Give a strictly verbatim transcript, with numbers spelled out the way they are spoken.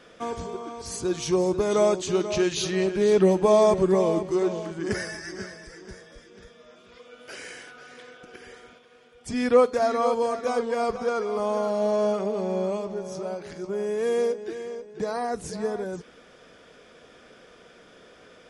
سه شعبه را چو کشیدی رباب را کشیدی، تیر رو در آوردم یا عبدالله به صخره دست گرفت.